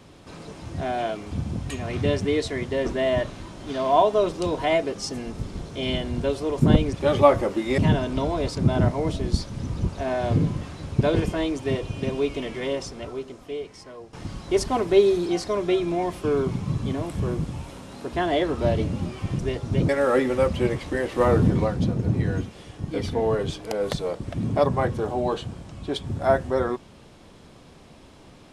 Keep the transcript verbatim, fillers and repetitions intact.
um, you know, he does this or he does that. You know, all those little habits and and those little things that like a kind of annoy us about our horses. Um, those are things that, that we can address and that we can fix. So it's going to be it's going to be more for you know for for kind of everybody. That, that or even up to an experienced rider could learn something here as, yes, as far as as uh, how to make their horse just act better.